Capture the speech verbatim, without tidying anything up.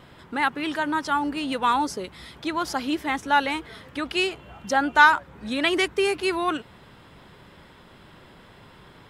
मैं अपील करना चाहूँगी युवाओं से कि वो सही फैसला लें, क्योंकि जनता ये नहीं देखती है कि वो